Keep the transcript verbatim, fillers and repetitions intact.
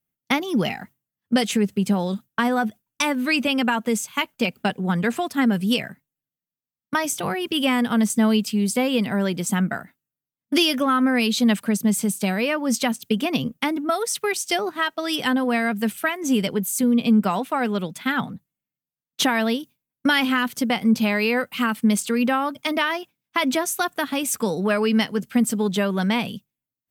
anywhere. But truth be told, I love everything about this hectic but wonderful time of year. My story began on a snowy Tuesday in early December. The agglomeration of Christmas hysteria was just beginning, and most were still happily unaware of the frenzy that would soon engulf our little town. Charlie, my half-Tibetan terrier, half-mystery dog, and I had just left the high school where we met with Principal Joe LeMay.